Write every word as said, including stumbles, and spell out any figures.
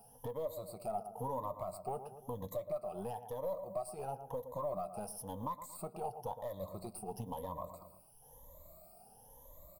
Det behövs ett så kallat coronapassport undertecknat av läkare och baserat på ett coronatest som är max fyrtioåtta eller sjuttiotvå timmar gammalt.